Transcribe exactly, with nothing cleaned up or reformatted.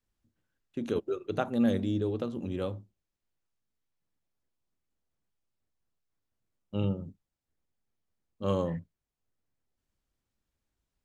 Chứ kiểu đường cứ tắc như này đi đâu có tác dụng gì đâu. Ừ. Ờ.